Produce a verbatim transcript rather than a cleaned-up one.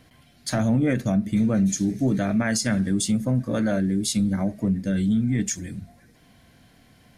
彩虹乐团平稳逐步地迈向流行风格的流行摇滚的音乐主流。